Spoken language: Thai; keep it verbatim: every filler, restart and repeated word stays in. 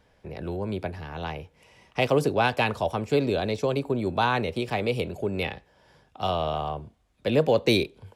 เนี่ยรู้ว่ามีปัญหาอะไรให้เขารู้สึกว่าการขอความช่วยเหลือในช่วงที่คุณอยู่บ้านเนี่ยที่ใครไม่เห็นคุณเนี่ยเอ่อเป็นเรื่องปกติ